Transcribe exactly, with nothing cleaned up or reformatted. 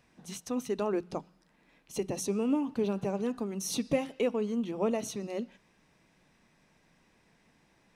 distance et dans le temps. C'est à ce moment que j'interviens comme une super héroïne du relationnel,